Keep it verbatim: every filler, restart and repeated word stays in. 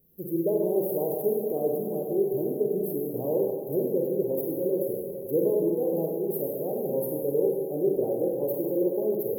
જિલ્લામાં સ્વાસ્થ્યની કાળજી માટે ઘણી બધી સુવિધાઓ, ઘણી બધી હોસ્પિટલો છે, જેમાં મોટાભાગની સરકારી હોસ્પિટલો અને પ્રાઇવેટ હોસ્પિટલો પણ છે.